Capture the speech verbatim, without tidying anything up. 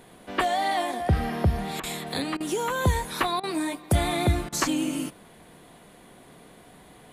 And you're